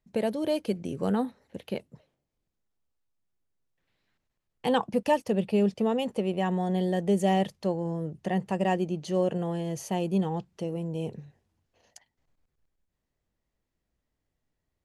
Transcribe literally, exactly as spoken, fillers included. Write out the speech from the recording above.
Temperature che dicono? Perché... Eh no, più che altro perché ultimamente viviamo nel deserto con trenta gradi di giorno e sei di notte, quindi...